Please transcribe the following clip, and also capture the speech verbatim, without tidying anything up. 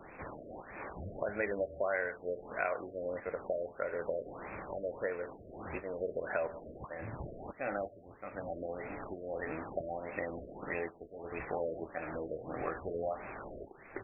I've made enough fires without using any sort of fire starter, but I'm okay with using a little bit of help. And it's kind of nice to do something I'm more used to or anything really specifically for. We kind of know that it works really well.